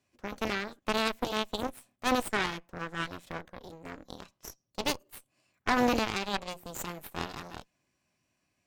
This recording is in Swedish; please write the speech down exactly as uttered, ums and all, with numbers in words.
på en kanal där era följare finns, där ni svarar på vanliga frågor inom ert gebit. Om det nu är redovisningstjänster eller